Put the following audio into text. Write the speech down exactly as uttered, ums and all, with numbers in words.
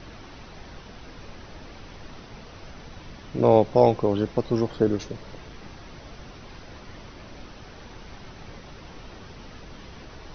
Non, pas encore, j'ai pas toujours fait le choix.